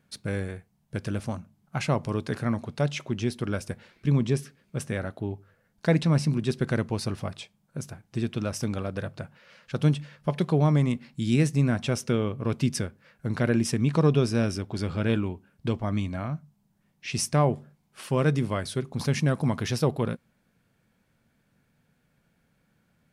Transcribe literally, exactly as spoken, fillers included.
pe, pe telefon. Așa a apărut ecranul cu touch și cu gesturile astea. Primul gest, ăsta era cu... Care e cel mai simplu gest pe care poți să-l faci? Ăsta, degetul de la stânga la dreapta. Și atunci, faptul că oamenii ies din această rotiță în care li se microdozează cu zăhărelul dopamina și stau fără device-uri, cum stăm și noi acum, că și asta o coră.